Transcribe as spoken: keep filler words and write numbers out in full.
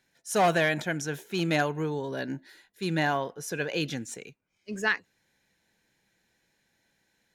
saw there in terms of female rule and female sort of agency. Exactly.